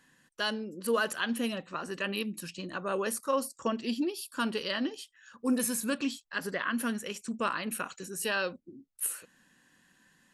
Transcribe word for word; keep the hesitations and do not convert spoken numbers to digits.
dann so als Anfänger quasi daneben zu stehen. Aber West Coast konnte ich nicht, konnte er nicht. Und es ist wirklich, also der Anfang ist echt super einfach. Das ist ja,